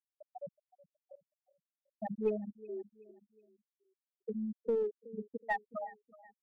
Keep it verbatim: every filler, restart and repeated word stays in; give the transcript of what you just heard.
También, también, también, también,